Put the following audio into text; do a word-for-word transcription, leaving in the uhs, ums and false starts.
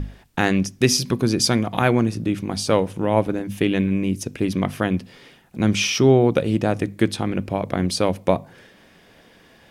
And this is because it's something that I wanted to do for myself rather than feeling the need to please my friend. And I'm sure that he'd had a good time in the park by himself, but